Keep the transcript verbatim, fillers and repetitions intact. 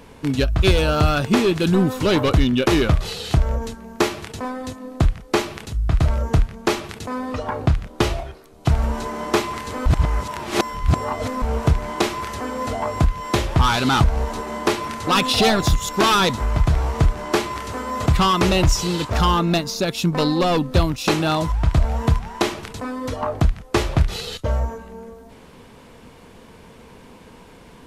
In your ear, hear the new flavor in your ear. Alright, I'm out. Like, share, and subscribe. Comments in the comment section below, don't you know?